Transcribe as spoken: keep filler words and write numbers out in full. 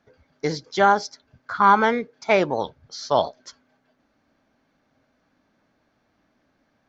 is just common table salt.